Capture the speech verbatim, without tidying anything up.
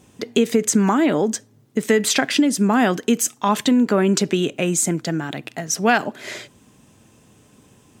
if it's mild, if the obstruction is mild, it's often going to be asymptomatic as well.